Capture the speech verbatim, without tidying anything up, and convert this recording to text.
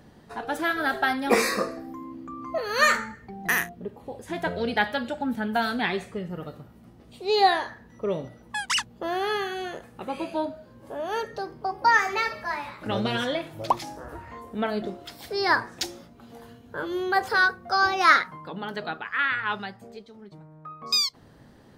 아빠 사랑은 아빠 안녕. 우리 코 살짝 우리 낮잠 조금 잔 다음에 아이스크림 사러 가자. 싫어. 그럼. 아빠 뽀뽀. 응, 또 뽀뽀 안 할 거야. 그럼 엄마랑 할래? 엄마랑 해줘. 싫어. 엄마 살 거야. 엄마랑 자꾸 아빠 아 엄마 찌찌 주무르지 마.